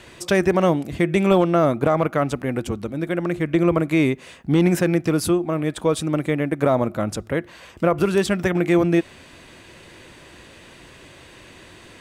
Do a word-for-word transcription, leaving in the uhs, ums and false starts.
First అయితే మనం హెడ్డింగ్లో ఉన్న గ్రామర్ కాన్సెప్ట్ ఏంటో చూద్దాం. ఎందుకంటే మనకి హెడ్డింగ్లో మనకి మీనింగ్స్ అన్నీ తెలుసు, మనం నేర్చుకోవాల్సింది మనకి ఏంటంటే గ్రామర్ కాన్సెప్ట్, రైట్? మీరు అబ్జర్వ్ చేసినట్టయితే మనకి ఏముంది,